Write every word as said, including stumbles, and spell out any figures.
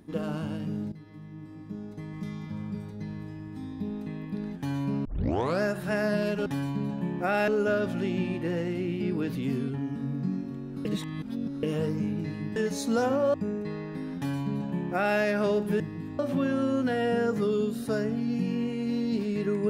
die. I've had a, a lovely day with you. This day, this love, I hope that love will never fade away.